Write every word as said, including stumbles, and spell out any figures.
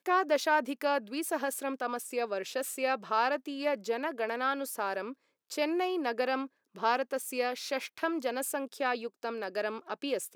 एकादशाधिक द्विसहस्रं तमस्य वर्षस्य भारतीयजनगणनानुसारं चेन्नई नगरं भारतस्य षष्ठं जनसंख्यायुक्तं नगरम् अपि अस्ति।